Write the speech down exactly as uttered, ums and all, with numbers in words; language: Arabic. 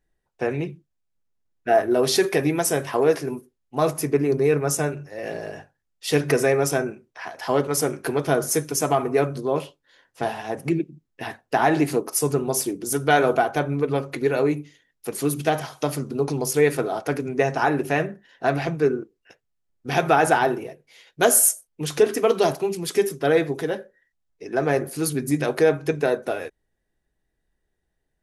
فاهمني؟ لو الشركة دي مثلا اتحولت لمالتي بليونير مثلا، آه، شركة زي مثلا اتحولت مثلا قيمتها ستة سبعة مليار دولار، فهتجيب هتعلي في الاقتصاد المصري، بالذات بقى لو بعتها بمبلغ كبير قوي، فالفلوس بتاعتي هحطها في البنوك المصرية، فأعتقد إن دي هتعلي. فاهم؟ أنا بحب ال... بحب عايز أعلي يعني. بس مشكلتي برضو هتكون في مشكلة الضرايب وكده. لما الفلوس بتزيد أو كده بتبدأ